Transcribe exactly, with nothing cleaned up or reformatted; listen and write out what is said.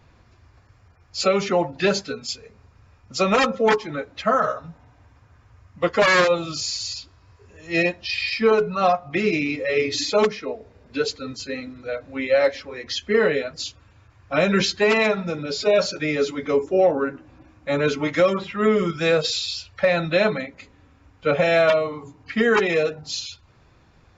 social distancing. It's an unfortunate term because it should not be a social distancing that we actually experience. I understand the necessity as we go forward and as we go through this pandemic to have periods